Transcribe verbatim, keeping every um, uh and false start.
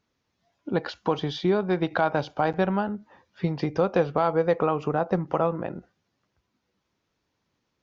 L'exposició dedicada a Spider-Man fins i tot es va haver de clausurar temporalment.